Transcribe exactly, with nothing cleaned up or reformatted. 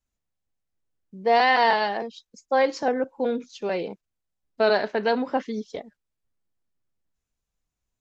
ده ش- ستايل شارلوك هومز شوية. ف- فدمه خفيف يعني.